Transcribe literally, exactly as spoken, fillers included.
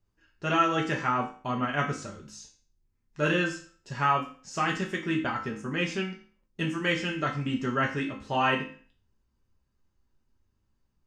that I like to have on my episodes. That is, to have scientifically backed information, information that can be directly applied